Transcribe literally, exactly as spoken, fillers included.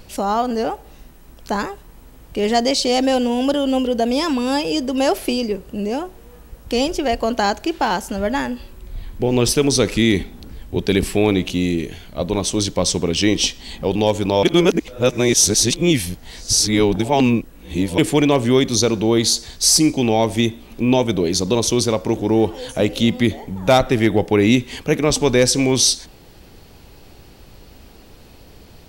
Só, entendeu? Tá? Que eu já deixei meu número, o número da minha mãe e do meu filho, entendeu? Quem tiver contato que passe, não é verdade? Bom, nós temos aqui o telefone que a dona Suzy passou pra gente, é o nove nove telefone nove oito zero dois cinco nove nove dois. A dona Suzy, ela procurou a equipe da T V Guaporé para que nós pudéssemos